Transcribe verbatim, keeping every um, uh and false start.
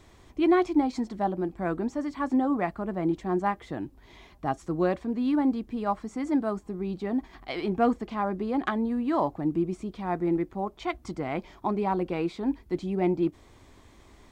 The United Nations Development Programme says it has no record of any transaction. That's the word from the U N D P offices in both the region, in both the Caribbean and New York, when B B C Caribbean Report checked today on the allegation that U N D P